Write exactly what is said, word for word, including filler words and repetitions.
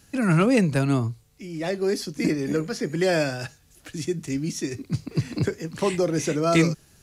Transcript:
¿Eran los noventa o no? Y algo de eso tiene. Lo que pasa es que pelea presidente y vice, fondo reservado.